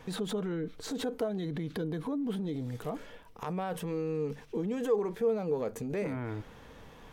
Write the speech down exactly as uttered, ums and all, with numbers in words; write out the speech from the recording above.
소설을 쓰셨다는 얘기도 있던데 그건 무슨 얘기입니까? 아마 좀 은유적으로 표현한 것 같은데 음.